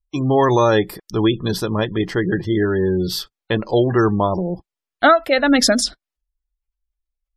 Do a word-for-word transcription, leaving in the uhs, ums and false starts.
More like the weakness that might be triggered here is an older model. Okay, that makes sense.